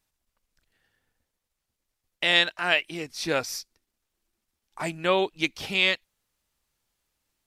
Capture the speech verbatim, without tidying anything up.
And I, it just, I know you can't